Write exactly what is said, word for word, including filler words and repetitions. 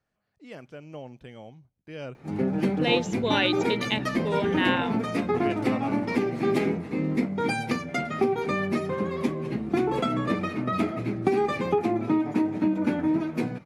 egentligen någonting om. Det är... Place white in F four now.